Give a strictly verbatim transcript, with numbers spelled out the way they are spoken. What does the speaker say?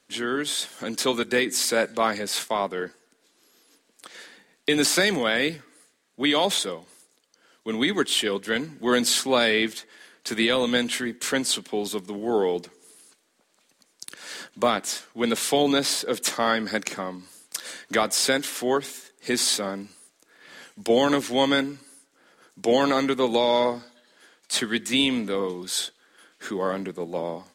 Jurors until the date set by his Father. In the same way, we also, when we were children, were enslaved to the elementary principles of the world. But when the fullness of time had come, God sent forth his Son, born of woman, born under the law, to redeem those who are under the law,